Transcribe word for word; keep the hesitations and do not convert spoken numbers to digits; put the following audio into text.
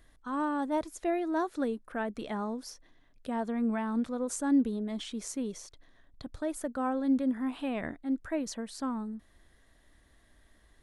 "Ah, that is very lovely!" cried the elves, gathering round little Sunbeam as she ceased, to place a garland in her hair and praise her song.